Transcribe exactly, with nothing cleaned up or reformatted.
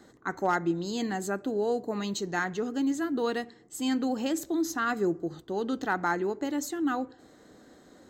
A Coab Minas atuou como entidade organizadora, sendo responsável por todo o trabalho operacional